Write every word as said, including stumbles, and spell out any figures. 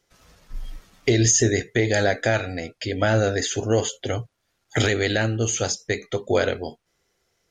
Él se despega la carne quemada de su rostro, revelando su aspecto cuervo.